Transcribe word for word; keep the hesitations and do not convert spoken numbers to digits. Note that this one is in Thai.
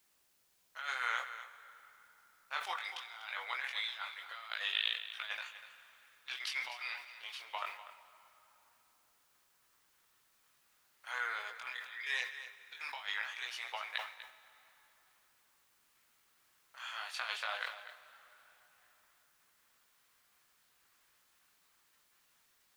เออถ้าพูดถึงกีฬาเนี่ยผมก็นึกถึงอีกอย่างหนึ่งก็ไอ้อะไรนะลิงชิงบอลลิงชิงบอลเออตอนเด็กๆนี่เล่นบ่อยอยู่นะลิงชิงบอลเนี่ยอ่าใช่ใช่